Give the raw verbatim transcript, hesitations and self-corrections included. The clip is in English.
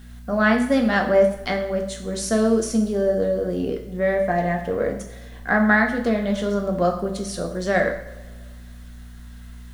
The lines they met with, and which were so singularly verified afterwards, are marked with their initials in the book, which is still preserved.